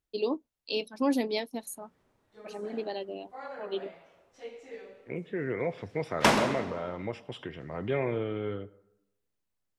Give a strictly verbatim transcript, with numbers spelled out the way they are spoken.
vélo. Et franchement, j'aime bien faire ça. J'aime bien les balades euh, en vélo. Ok, ok, non, franchement, ça a l'air pas mal. Bah, moi, je pense que j'aimerais bien. euh,